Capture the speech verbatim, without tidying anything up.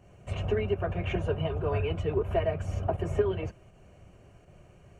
Three different pictures of him going into FedEx facilities.